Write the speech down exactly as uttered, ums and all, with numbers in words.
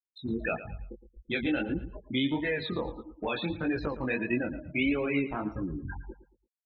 안녕하십니까. 여기는 미국의 수도 워싱턴에서 보내드리는 브이오에이 방송입니다.